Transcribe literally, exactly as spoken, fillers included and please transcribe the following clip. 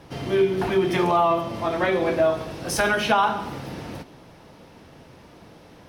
we, we would do uh, on the regular window a center shot,